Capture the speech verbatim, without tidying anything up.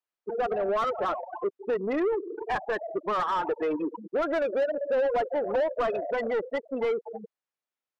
We're talking in water talk. It's the new F X for a Honda, baby. We're going to get them sold like this Volkswagen. Spend your sixty days